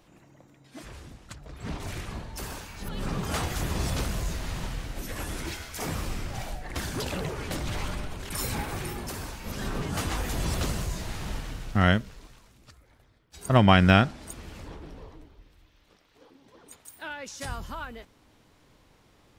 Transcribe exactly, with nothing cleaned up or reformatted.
Alright. I don't mind that. I shall harness.